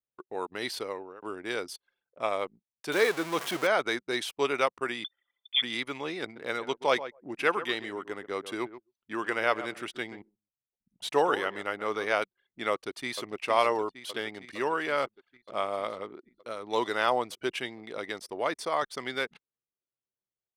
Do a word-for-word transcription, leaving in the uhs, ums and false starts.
or Mesa or wherever it is. Uh, today it didn't look too bad. They they split it up pretty pretty evenly, and, and it looked like whichever game you were going to go to, you were going to have an interesting story. I mean, I know they had, you know, Tatis and Machado are staying in Peoria. Uh, uh, Logan Allen's pitching against the White Sox. I mean, that